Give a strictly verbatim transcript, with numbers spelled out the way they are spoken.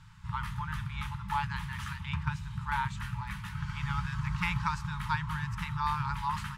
I wanted to be able to buy that next A Custom Crasher, like, you know, the, the K Custom hybrids came out, I lost my